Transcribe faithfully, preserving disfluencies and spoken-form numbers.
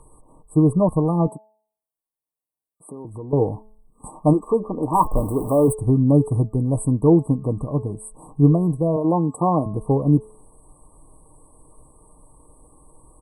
She was not allowed to fulfill the law, and it frequently happened that those to whom nature had been less indulgent than to others remained there a long time before any